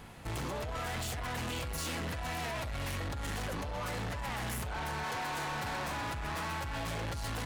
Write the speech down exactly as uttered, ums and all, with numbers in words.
The more I try to get you back, the more it backfires.